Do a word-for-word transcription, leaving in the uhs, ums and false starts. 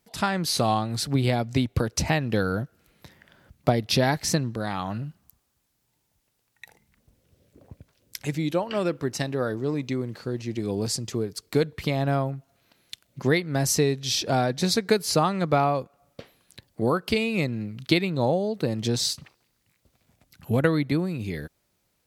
Time songs, we have The Pretender by Jackson Browne. If you don't know The Pretender, I really do encourage you to go listen to it. It's good piano, great message, uh, just a good song about working and getting old and just what are we doing here?